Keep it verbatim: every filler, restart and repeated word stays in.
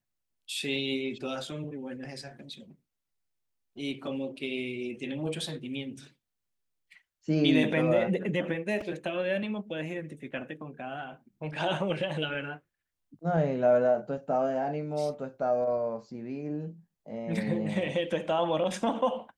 Sí, todas son muy buenas esas canciones. Y como que tienen mucho sentimiento. Y Sí, depende, todas. de- depende de tu estado de ánimo, puedes identificarte con cada, con cada una, la verdad. No, y la verdad, tu estado de ánimo, tu estado civil, eh, Tu estado amoroso.